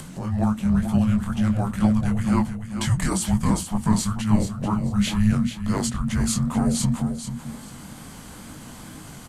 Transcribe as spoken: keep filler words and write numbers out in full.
One more, can we fill it in for Jen Markell today? We have two guests with us, Professor Jill Rishi and Pastor Jason Carlson.